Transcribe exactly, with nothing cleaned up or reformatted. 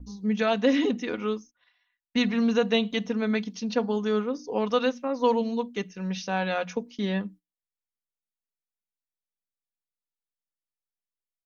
mücadele ediyoruz. Birbirimize denk getirmemek için çabalıyoruz. Orada resmen zorunluluk getirmişler ya. Çok iyi.